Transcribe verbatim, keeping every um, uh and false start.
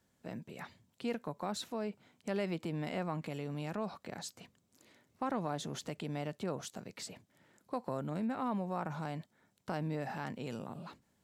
pömpiä. Kirkko kasvoi ja levitimme evankeliumia rohkeasti. Varovaisuus teki meidät joustaviksi. Kokoonnuimme aamuvarhain tai myöhään illalla.